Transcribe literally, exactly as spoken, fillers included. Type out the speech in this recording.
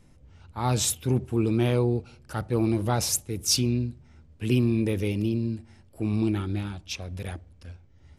Azi trupul meu ca pe un vas te țin, plin de venin, cu mâna mea cea dreaptă.